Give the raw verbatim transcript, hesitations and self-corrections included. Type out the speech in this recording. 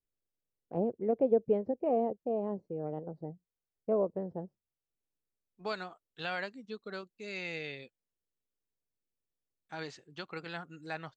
Es lo que yo pienso que es, que es así, ahora no sé. ¿Qué vos pensás? Bueno, la verdad que yo creo que a veces, yo creo que la, la